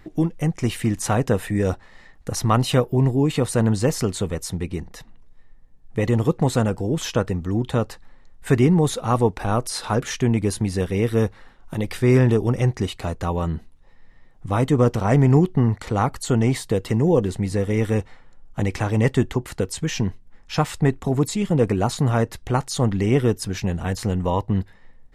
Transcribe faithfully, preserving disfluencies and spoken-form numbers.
unendlich viel Zeit dafür, dass mancher unruhig auf seinem Sessel zu wetzen beginnt. Wer den Rhythmus einer Großstadt im Blut hat, für den muss Arvo Pärts halbstündiges Miserere eine quälende Unendlichkeit dauern. Weit über drei Minuten klagt zunächst der Tenor des Miserere, eine Klarinette tupft dazwischen, schafft mit provozierender Gelassenheit Platz und Leere zwischen den einzelnen Worten.